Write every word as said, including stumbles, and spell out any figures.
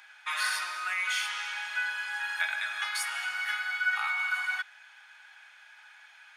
Isolation, and it looks like I'm